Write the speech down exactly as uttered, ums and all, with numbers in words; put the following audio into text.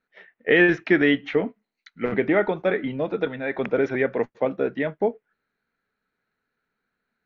Es que de hecho, lo que te iba a contar y no te terminé de contar ese día por falta de tiempo,